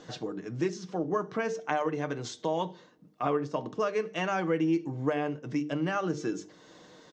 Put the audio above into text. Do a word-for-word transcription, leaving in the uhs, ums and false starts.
dashboard. This is for WordPress. I already have it installed. I already installed the plugin and I already ran the analysis.